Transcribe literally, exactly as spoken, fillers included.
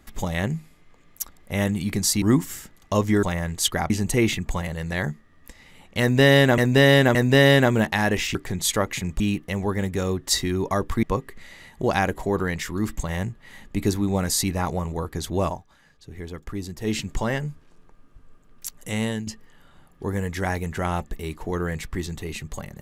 plan, and you can see roof of your plan scrap presentation plan in there. And then, and then, and then I'm going to add a sheet construction sheet, and we're going to go to our pre-book. We'll add a quarter inch roof plan because we want to see that one work as well. So here's our presentation plan, and we're going to drag and drop a quarter inch presentation plan